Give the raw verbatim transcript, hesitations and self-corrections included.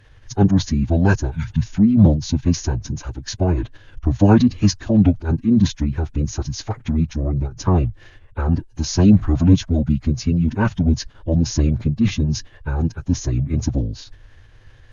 and receive a letter after three months of his sentence have expired, provided his conduct and industry have been satisfactory during that time, and the same privilege will be continued afterwards on the same conditions and at the same intervals.